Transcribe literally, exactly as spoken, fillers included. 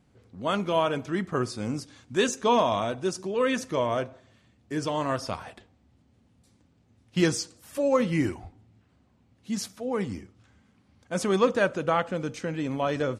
One God in three persons. This God, this glorious God, is on our side. He is for you. He's for you. And so we looked at the doctrine of the Trinity in light of